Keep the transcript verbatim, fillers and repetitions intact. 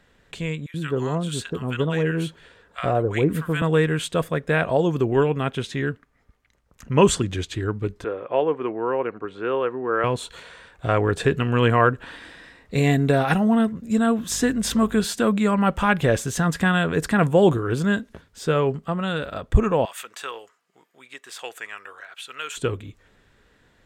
can't use their lungs, just sitting on ventilators. Uh, they're waiting for ventilators, stuff like that, all over the world, not just here. Mostly just here, but uh, all over the world, in Brazil, everywhere else, uh, where it's hitting them really hard. And uh, I don't want to, you know, sit and smoke a stogie on my podcast. It sounds kind of, it's kind of vulgar, isn't it? So I'm going to uh, put it off until we get this whole thing under wraps. So no stogie.